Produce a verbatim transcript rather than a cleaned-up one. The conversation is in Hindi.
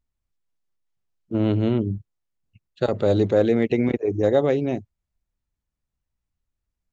हम्म हम्म। अच्छा, पहली पहली मीटिंग में ही दे दिया क्या भाई ने?